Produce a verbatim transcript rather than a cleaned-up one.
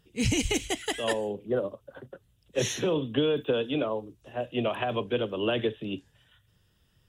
So, you know, it feels good to, you know, ha- you know, have a bit of a legacy